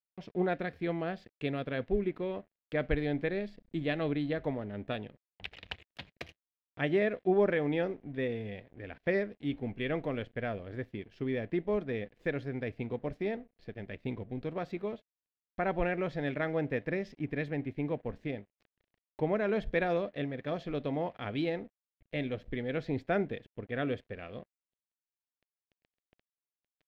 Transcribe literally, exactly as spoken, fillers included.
una atracción más que no atrae público, que ha perdido interés y ya no brilla como en antaño. Ayer hubo reunión de, de la Fed y cumplieron con lo esperado, es decir, subida de tipos de cero coma setenta y cinco por ciento, setenta y cinco puntos básicos, para ponerlos en el rango entre tres y tres coma veinticinco por ciento. Como era lo esperado, el mercado se lo tomó a bien en los primeros instantes, porque era lo esperado.